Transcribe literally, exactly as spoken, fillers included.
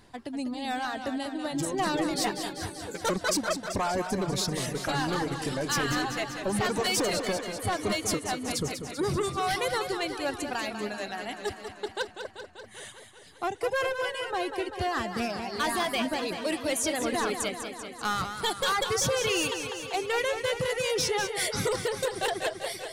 കുറച്ച് പ്രായത്തിന്റെ പ്രശ്നമുണ്ട്, കണ്ണ് പിടിക്കില്ല, ചെവി കുറച്ച് പ്രായം കൂടുതലാണ്. ഒരു ക്വസ്റ്റ്യൻ അത് ശരി എന്നോട് എന്താ ദേഷ്യം?